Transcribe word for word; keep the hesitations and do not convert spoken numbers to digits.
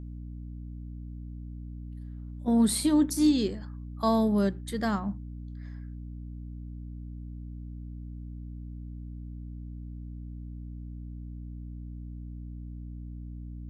哦，《西游记》哦，我知道。